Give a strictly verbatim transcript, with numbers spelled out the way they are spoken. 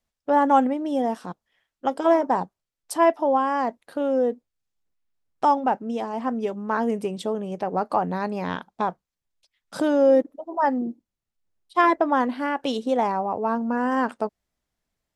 เวลานอนไม่มีเลยค่ะ แล้วก็เลยแบบใช่เพราะว่าคือต้องแบบมีอะไรทำเยอะมากจริงๆช่วงนี้แต่ว่าก่อนหน้าเนี้ยแบบคือประมาณใช่ประมาณห้าปีที่แล้วอะว่างมากต้อง